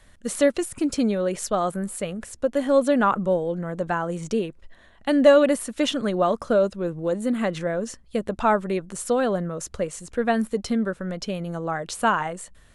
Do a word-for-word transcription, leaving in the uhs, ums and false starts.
The surface continually swells and sinks, but the hills are not bold nor the valleys deep. And though it is sufficiently well clothed with woods and hedgerows, yet the poverty of the soil in most places prevents the timber from attaining a large size.